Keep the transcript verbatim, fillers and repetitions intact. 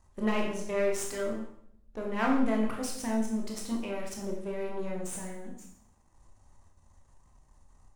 The night was very still, though now and then crisp sounds in the distant air sounded very near in silence.